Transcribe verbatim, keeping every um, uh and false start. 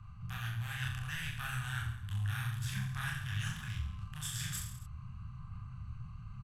Paraguaia, Toré, Paraná, Dourados, Rio Pardo, Leandro e Poços Rios.